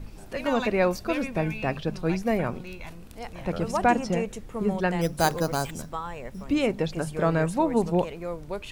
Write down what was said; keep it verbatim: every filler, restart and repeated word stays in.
Z tego materiału skorzystali także Twoi znajomi. Takie wsparcie jest dla mnie bardzo ważne. Wbijaj też na stronę w w w